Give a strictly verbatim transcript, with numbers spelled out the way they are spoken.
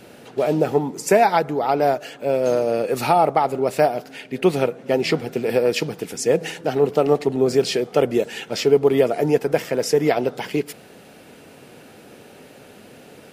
وأنهم ساعدوا على إظهار بعض الوثائق لتظهر يعني شبهة شبهة الفساد. نحن نطلب من وزير التربية والشباب والرياضة أن يتدخل سريعا للتحقيق